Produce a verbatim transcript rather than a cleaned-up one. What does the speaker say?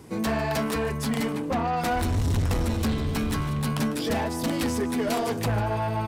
Never too far. Jeff's musical car.